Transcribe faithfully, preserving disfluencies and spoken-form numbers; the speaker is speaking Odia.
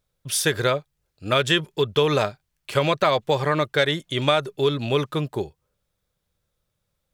ଖୁବ୍ ଶୀଘ୍ର, ନଜିବ୍ ଉଦ୍-ଦୌଲା କ୍ଷମତା ଅପହରଣକାରୀ ଇମାଦ୍ ଉଲ୍-ମୁଲ୍କ୍‌ଙ୍କୁ